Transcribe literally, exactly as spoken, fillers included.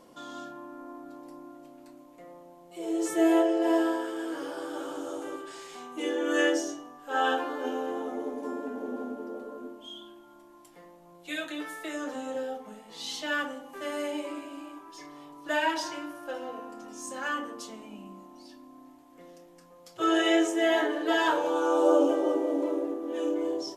Is there love in this house? You can fill it up with shiny things, flashy fur, designer jeans. But is there love?